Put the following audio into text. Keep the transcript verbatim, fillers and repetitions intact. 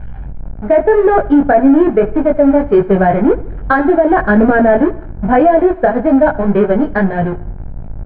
గతంలో ఈ పనిని వ్యక్తిగతంగా చేసేవారని, అందువల్ల అనుమానాలు, భయాలు సహజంగా ఉండేవని అన్నారు.